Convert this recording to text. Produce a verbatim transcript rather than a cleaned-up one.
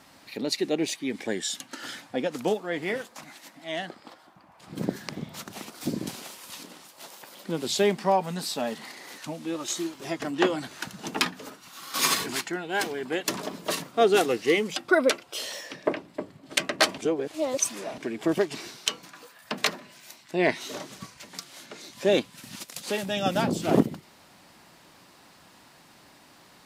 Okay, let's get the other ski in place. I got the bolt right here, and I have the same problem on this side. I won't be able to see what the heck I'm doing. If I turn it that way a bit. How's that look, James? Perfect. So it. Yes. Yeah. Pretty perfect. There. Okay. Same thing on that side.